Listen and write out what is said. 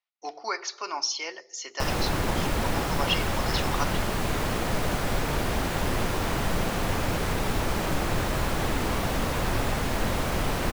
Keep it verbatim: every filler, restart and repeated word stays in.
Au coût exponentiel, ces tarifs sont conçus pour encourager une rotation rapide.